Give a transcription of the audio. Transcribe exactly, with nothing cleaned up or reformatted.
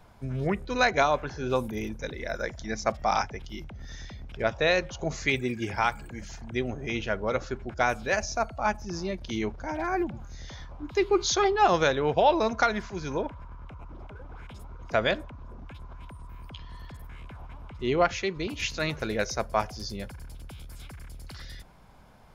muito legal a precisão dele, tá ligado? Aqui nessa parte aqui. Eu até desconfiei dele de hack, dei um rage agora, foi por causa dessa partezinha aqui. Eu, caralho, não tem condições não, velho. Eu rolando, o cara me fuzilou. Tá vendo? Eu achei bem estranho, tá ligado? Essa partezinha.